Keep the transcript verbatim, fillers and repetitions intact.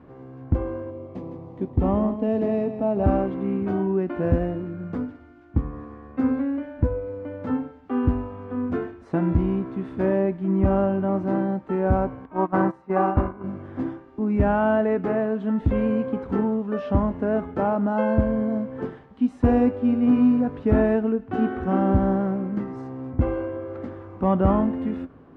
que quand elle est pas là, je dis où est-elle? Samedi tu fais guignol dans un théâtre provincial où y a les belles jeunes filles qui trouvent le chanteur pas mal. Qui c'est qui lit à Pierre le Petit Prince pendant que tu